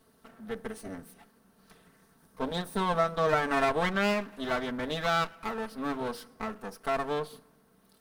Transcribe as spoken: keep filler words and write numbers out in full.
de Presidencia. Comienzo dando la enhorabuena y la bienvenida a los nuevos altos cargos